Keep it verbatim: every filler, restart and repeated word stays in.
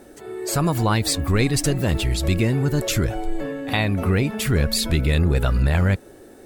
Some of life's greatest adventures begin with a trip, and great trips begin with America.